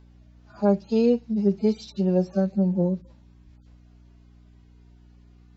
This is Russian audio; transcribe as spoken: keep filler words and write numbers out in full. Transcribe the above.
Хоккей две тысячи двадцатый год.